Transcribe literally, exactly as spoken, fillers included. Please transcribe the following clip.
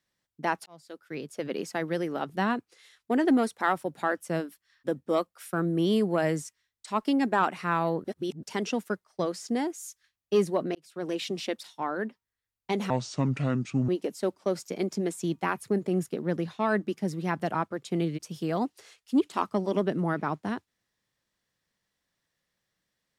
That's also creativity. So I really love that. One of the most powerful parts of the book for me was talking about how the potential for closeness is what makes relationships hard. And how sometimes when we get so close to intimacy, that's when things get really hard because we have that opportunity to heal. Can you talk a little bit more about that?